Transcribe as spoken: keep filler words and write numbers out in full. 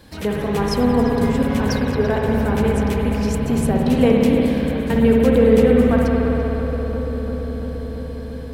L'information, comme toujours, ensuite il y aura une fameuse rubrique justice du lundi. En écho de région, nous partons